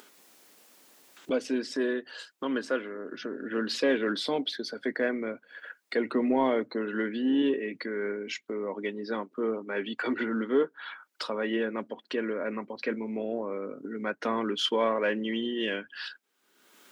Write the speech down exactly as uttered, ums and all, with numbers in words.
Bah, c'est c'est non, mais ça, je je je le sais, je le sens puisque ça fait quand même, heu, quelques mois, heu, que je le vis et que je peux organiser un peu ma vie comme je le veux. Travailler à n'importe quel à n'importe quel moment, heu, le matin, le soir, la nuit, heu